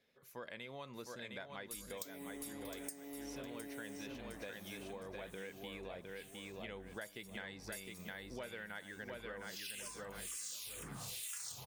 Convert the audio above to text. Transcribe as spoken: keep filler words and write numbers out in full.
For anyone listening that might be going might be like similar transitions that you were, whether it be like whether it be you know recognizing whether or not you're going to grow, or not you're going to grow.